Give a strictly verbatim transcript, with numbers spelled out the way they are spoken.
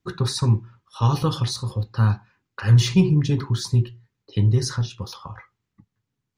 тусам хоолой хорсгох утаа гамшигын хэмжээнд хүрснийг тэндээс харж болохоор.